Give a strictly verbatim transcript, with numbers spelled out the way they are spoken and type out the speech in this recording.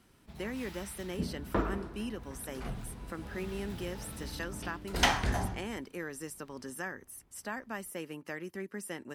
They're your destination for unbeatable savings. From premium gifts to show-stopping offers and irresistible desserts. Start by saving thirty-three percent with